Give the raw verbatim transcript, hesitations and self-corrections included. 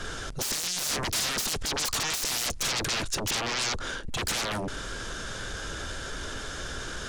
The city requires people contact contracts in general to come.